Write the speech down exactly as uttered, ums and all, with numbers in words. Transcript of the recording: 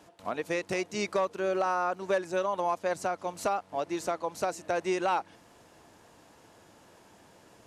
En effet, Tahiti contre la Nouvelle-Zélande, on va faire ça comme ça, on va dire ça comme ça, c'est-à-dire là.